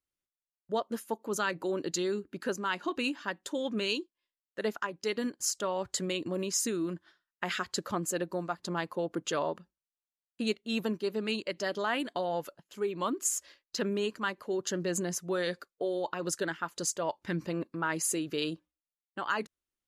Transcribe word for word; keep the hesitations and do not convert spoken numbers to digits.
what the fuck was I going to do? Because my hubby had told me that if I didn't start to make money soon, I had to consider going back to my corporate job. He had even given me a deadline of three months to make my coaching business work, or I was going to have to start pimping my C V. Now, I